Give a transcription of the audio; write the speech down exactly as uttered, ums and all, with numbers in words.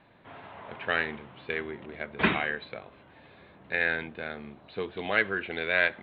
of trying to say we, we have this higher self. And um, so, so my version of that